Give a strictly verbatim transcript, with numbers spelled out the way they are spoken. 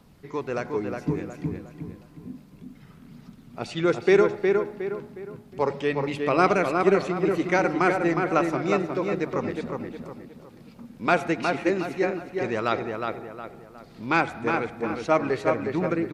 eco de la coincidencia. Así lo espero, porque en mis palabras quiero significar más de emplazamiento que de promesa, más de exigencia que de halago, más de responsable servidumbre